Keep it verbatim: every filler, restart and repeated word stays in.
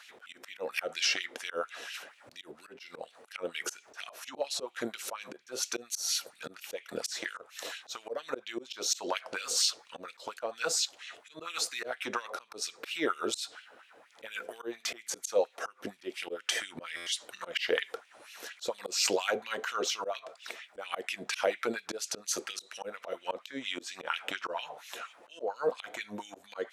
If you don't have the shape there, the original kind of makes it tough. You also can define the distance and the thickness here. So what I'm going to do is just select this. I'm going to click on this. You'll notice the AccuDraw compass appears and it orientates itself perpendicular to my, my shape. So I'm going to slide my cursor up. Now I can type in a distance at this point if I want to using AccuDraw, or I can move my